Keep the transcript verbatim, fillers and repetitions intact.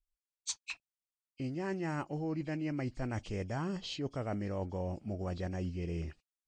Inyanya ũhũrithanie maita na kenda ciũkaga mĩrongo mũgwanja na igĩrĩ.